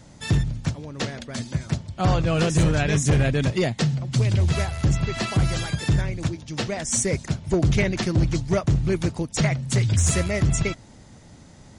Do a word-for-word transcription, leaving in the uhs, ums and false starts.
I want to rap right now. Oh, no, don't do that. Don't do that. Don't do that. Yeah. I want to rap, spit fire like a dino with Jurassic. Volcanically erupt, lyrical tactics, cementing.